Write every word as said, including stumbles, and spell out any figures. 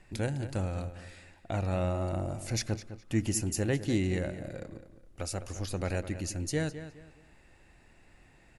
Ara fresca tuiki sanzialeki rasa proposta bareatu iki sanziat